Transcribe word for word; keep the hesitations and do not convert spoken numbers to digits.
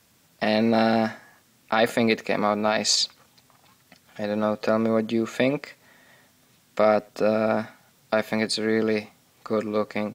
and uh, I think it came out nice. I don't know, tell me what you think, but uh, I think it's really good looking.